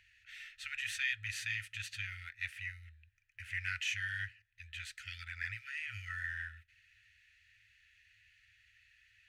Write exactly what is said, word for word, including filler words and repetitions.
So would you say it'd be safe just to, if you if you're not sure, and just call it in anyway, or?